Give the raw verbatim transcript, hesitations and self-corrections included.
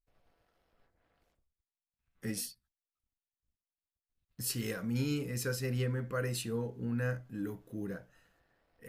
Es, sí, a mí esa serie me pareció una locura.